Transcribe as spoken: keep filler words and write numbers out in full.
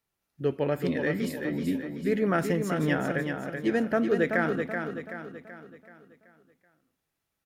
Dopo la fine degli studi, vi rimase a insegnare, diventando decano.